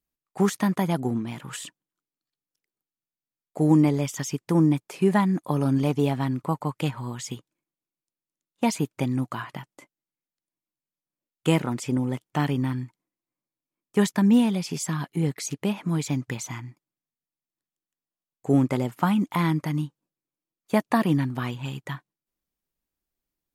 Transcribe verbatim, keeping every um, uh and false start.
Kustantaja Gummerus. Kuunnellessasi tunnet hyvän olon leviävän koko kehoosi, ja sitten nukahdat. Kerron sinulle tarinan, josta mielesi saa yöksi pehmoisen pesän. Kuuntele vain ääntäni ja tarinan vaiheita.